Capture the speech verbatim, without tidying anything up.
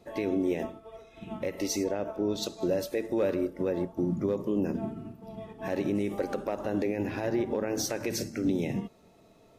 The Union, edisi Rabu sebelas Februari dua ribu dua puluh enam. Hari ini bertepatan dengan Hari Orang Sakit Sedunia.